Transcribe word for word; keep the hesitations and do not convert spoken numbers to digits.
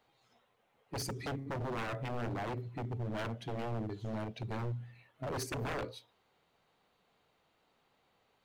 It's the people who are in your life, people who matter to you and you matter to them. Uh, it's the village.